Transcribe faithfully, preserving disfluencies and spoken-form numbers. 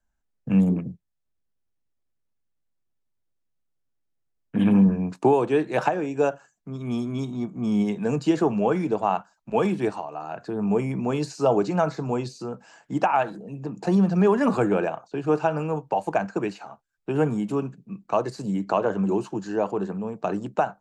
嗯嗯，不过我觉得也还有一个，你你你你你能接受魔芋的话，魔芋最好了，就是魔芋魔芋丝啊，我经常吃魔芋丝，一大它因为它没有任何热量，所以说它能够饱腹感特别强，所以说你就搞点自己搞点什么油醋汁啊或者什么东西把它一拌。